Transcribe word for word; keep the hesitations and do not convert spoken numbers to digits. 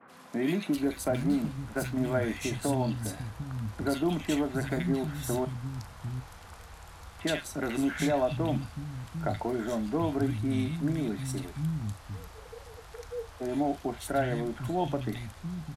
Великий господин, затмевающий солнце, задумчиво заходил в свой час, размышлял о том, какой же он добрый и милостивый, что ему устраивают хлопоты,